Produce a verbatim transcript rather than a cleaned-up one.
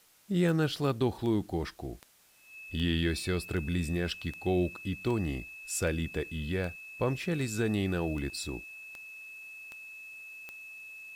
Я нашла дохлую кошку. Ее сестры-близняшки Коук и Тони, Салита и я помчались за ней на улицу.